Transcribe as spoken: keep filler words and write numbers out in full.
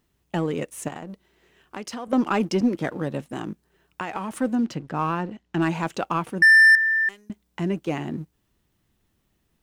Elliot said. I tell them I didn't get rid of them. I offer them to God, and I have to offer them again and again.